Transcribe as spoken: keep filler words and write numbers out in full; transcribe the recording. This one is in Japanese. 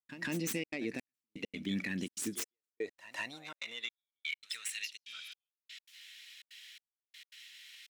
感受性が豊かで敏感で傷つく他人のエネルギーに影響されてしまう。